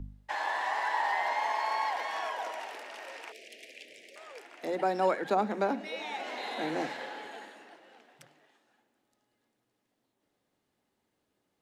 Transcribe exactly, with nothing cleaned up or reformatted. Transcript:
Anybody know what you're talking about? Amen.